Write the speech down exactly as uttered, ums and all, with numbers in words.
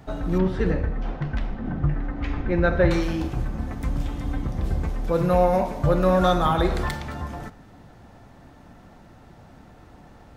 New Zealand ഇന്നത്തെ ഈ പൊന്നോ പൊന്നോണ നാളിൽ